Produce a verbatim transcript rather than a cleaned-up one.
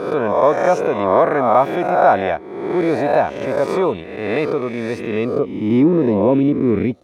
Sono il podcast di Warren Buffett Italia. Curiosità, citazioni, metodo di investimento di uno degli uomini più ricchi